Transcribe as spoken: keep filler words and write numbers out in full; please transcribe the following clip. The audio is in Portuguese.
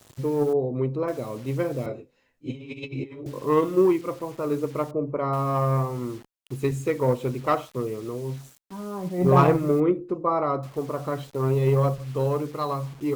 Muito, muito legal, de verdade. E eu amo ir para Fortaleza para comprar. Não sei se você gosta de castanha. Não, Ah, é lá é verdade. muito barato comprar castanha e eu adoro ir para lá. E